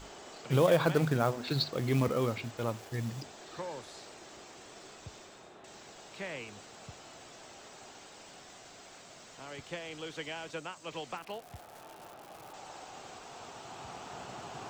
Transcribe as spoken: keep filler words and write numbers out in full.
اللي هو اي حد ممكن يلعبها، مش لازم تبقى جيمر قوي عشان تلعب الجيم دي. كروس كين Harry Kane losing out in that little battle.